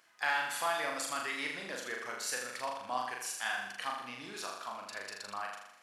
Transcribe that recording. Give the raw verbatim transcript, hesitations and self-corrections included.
And finally, on this Monday evening, as we approach seven o'clock, markets and company news. Our commentator tonight